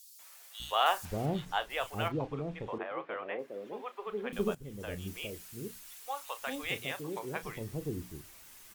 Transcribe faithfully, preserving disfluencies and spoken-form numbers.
বাহ, আজি আপোনাৰ সকলো সহায়ৰ কাৰণে বহুত বহুত ধন্যবাদ মিষ্টাৰ স্মিথ। মই সঁচাকৈয়ে এয়া প্ৰশংসা কৰিছোঁ।